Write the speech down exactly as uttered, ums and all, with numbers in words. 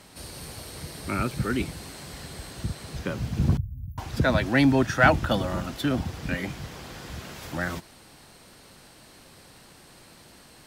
Wow, that's pretty. It's got, it's got like rainbow trout color on it too. See? Brown.